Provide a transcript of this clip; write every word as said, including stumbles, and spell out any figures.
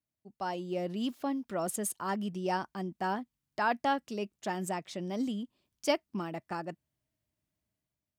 ರೂಪಾಯಿಯ refund process ಆಗಿದೆಯಾ ಅಂತ ಟಾಟಾಕ್ಲಿಕ್ ಟ್ರಾನ್ಸಾಕ್ಷನ್ನಲ್ಲಿ ಚೆಕ್ ಮಾಡಕ್ಕಾಗತ್ತಾ?